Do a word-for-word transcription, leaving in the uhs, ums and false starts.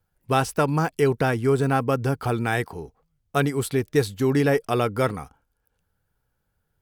वास्तवमा एउटा योजनाबद्ध खलनायक हो अनि उसले त्यस जोडीलाई अलग गर्न